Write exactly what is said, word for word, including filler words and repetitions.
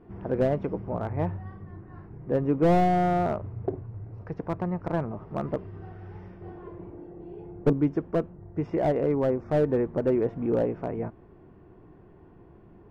harganya cukup murah ya, dan juga kecepatannya keren loh, mantap. Lebih cepat P C I E Wi-Fi daripada U S B Wi-Fi ya.